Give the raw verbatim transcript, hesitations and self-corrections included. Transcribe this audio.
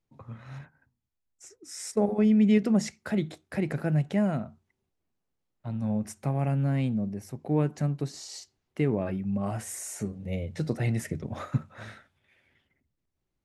そそういう意味で言うと、まあ、しっかりきっかり書かなきゃ、あの、伝わらないので、そこはちゃんと知ってはいますね。ちょっと大変ですけど。